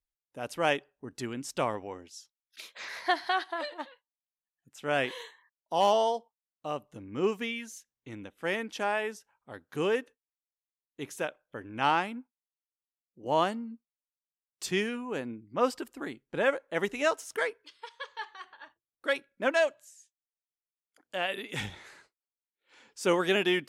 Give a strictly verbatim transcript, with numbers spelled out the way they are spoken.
That's right. We're doing Star Wars. That's right. All of the movies in the franchise are good, except for nine, one, two, and most of three. But ev- everything else is great. Great. No notes. Uh, so we're going to do